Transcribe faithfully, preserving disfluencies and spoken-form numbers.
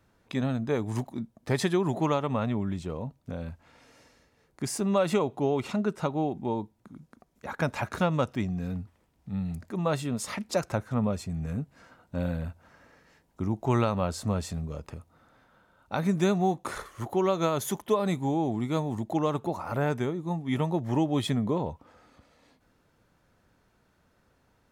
있긴 하는데 루, 대체적으로 루꼴라를 많이 올리죠. 네. 그 쓴맛이 없고 향긋하고 뭐 약간 달큰한 맛도 있는 음, 끝맛이 좀 살짝 달큰한 맛이 있는 네. 그 루꼴라 말씀하시는 것 같아요. 아 근데 뭐 루꼴라가 쑥도 아니고 우리가 뭐 루꼴라를 꼭 알아야 돼요? 이건 이런 거 물어보시는 거.